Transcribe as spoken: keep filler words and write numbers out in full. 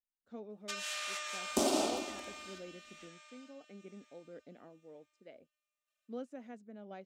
co-host discuss all topics related to being single and getting older in our world today. Melissa has been a licensed